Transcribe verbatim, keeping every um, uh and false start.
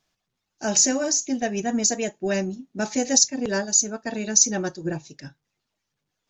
El seu estil de vida més aviat bohemi va fer descarrilar la seva carrera cinematogràfica.